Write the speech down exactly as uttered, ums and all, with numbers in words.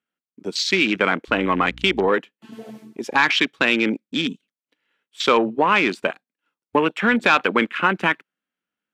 the C that I'm playing on my keyboard is actually playing an E. So why is that? Well, it turns out that when contact